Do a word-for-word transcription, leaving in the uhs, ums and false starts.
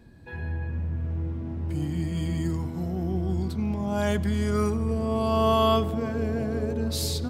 Behold my beloved Son.